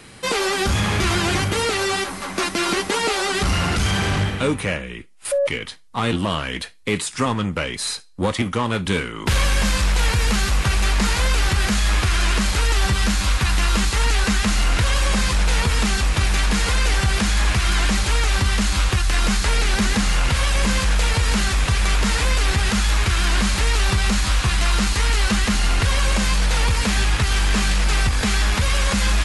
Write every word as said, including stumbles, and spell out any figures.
Okay, f it, I lied, it's drum and bass, what you gonna do?